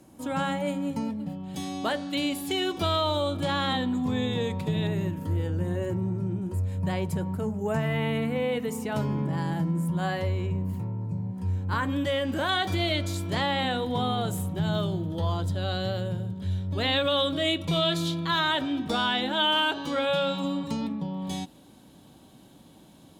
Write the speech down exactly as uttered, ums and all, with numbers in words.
But these two bold and wicked villains, they took away this young man's life. And in the ditch there was no water, where only bush and briar grew.